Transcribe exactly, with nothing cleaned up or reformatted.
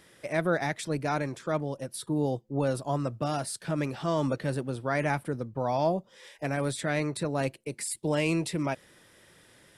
ever actually got in trouble at school was on the bus coming home, because it was right after the brawl, and I was trying to like explain to my